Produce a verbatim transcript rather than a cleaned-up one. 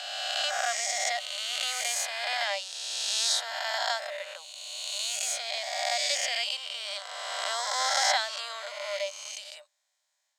ചിറകിൽ ശാന്തിയോടുകൂടെ ഉദിക്കും.